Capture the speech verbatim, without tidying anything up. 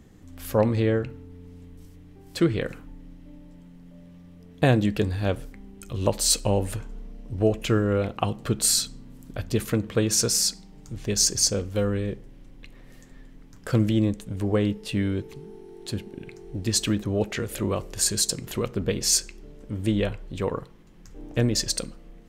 from here to here. And you can have lots of water outputs at different places. This is a very convenient way to, to distribute water throughout the system, throughout the base, via your M E system.